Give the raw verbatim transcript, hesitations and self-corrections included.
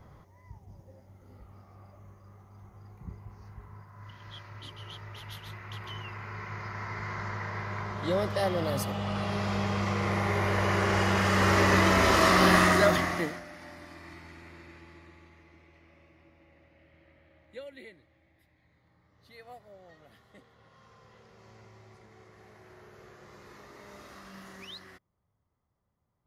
እየመጣ ያለው ነው ሰው ይኸውልህ ሼባ ቆሞላ